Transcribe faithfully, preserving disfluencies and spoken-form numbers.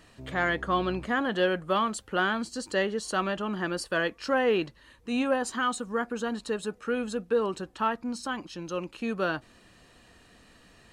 CARICOM and Canada advanced plans to stage a summit on hemispheric trade. The U S House of Representatives approves a bill to tighten sanctions on Cuba.